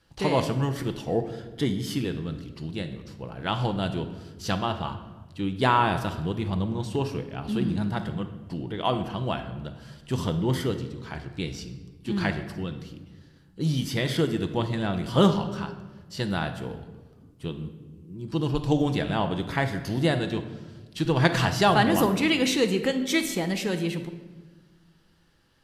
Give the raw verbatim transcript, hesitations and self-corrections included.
它到什么时候是个头，这一系列的问题逐渐就出来，然后呢就想办法就压呀，在很多地方能不能缩水啊？所以你看它整个主这个奥运场馆什么的，就很多设计就开始变形，就开始出问题。以前设计的光鲜亮丽很好看，现在就就你不能说偷工减料吧，就开始逐渐的就就对我还砍项目了。反正总之这个设计跟之前的设计是不。